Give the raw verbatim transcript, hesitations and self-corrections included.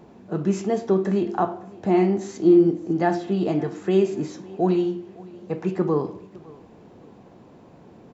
a business totally upends in industry and the phrase is wholly applicable